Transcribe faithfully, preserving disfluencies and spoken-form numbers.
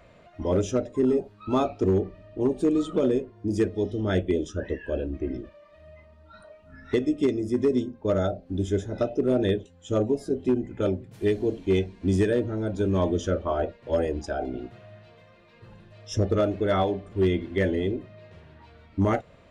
বড় শট খেলে মাত্র উনচল্লিশ বলে নিজের প্রথম আইপিএল শতক করেন তিনি। এদিকে নিজেদেরই করা দুশো সাতাত্তর রানের সর্বোচ্চ টিম টোটাল রেকর্ডকে নিজেরাই ভাঙার জন্য অগ্রসর হয় অরেঞ্জ আর্মি। শত রান করে আউট হয়ে গেলেন মাঠ